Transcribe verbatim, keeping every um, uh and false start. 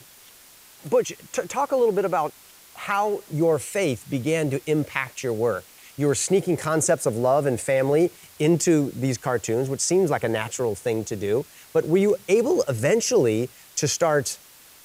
Butch, t talk a little bit about how your faith began to impact your work. You were sneaking concepts of love and family into these cartoons, which seems like a natural thing to do. But were you able eventually to start